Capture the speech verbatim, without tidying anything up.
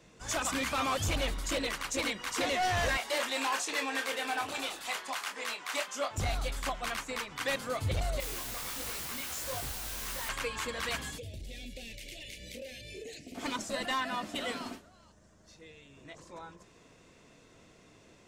Trust me fam, I'll chin him, chin him, chin him, chin him. Like Devlin, I'll chin him on the rhythm and I'm winning. Head top spinning, get dropped, yeah, get top when I'm singing. Bedrock, get top, next stop, side facing the best. And I swear down, I'll kill him. Next one.